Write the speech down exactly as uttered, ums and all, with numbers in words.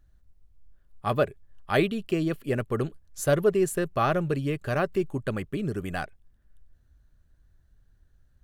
அவர் ITKF எனப்படும் சர்வதேச பாரம்பரிய கராத்தே கூட்டமைப்பை நிறுவினார்.